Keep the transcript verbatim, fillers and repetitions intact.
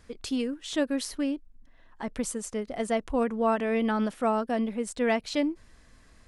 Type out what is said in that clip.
to you, Sugar Sweet?" I persisted as I poured water in on the frog under his direction.